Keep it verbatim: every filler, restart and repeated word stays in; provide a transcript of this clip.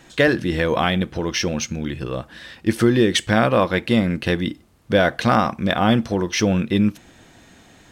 skal vi have egne produktionsmuligheder. Ifølge eksperter og regeringen kan vi være klar med egen produktion inden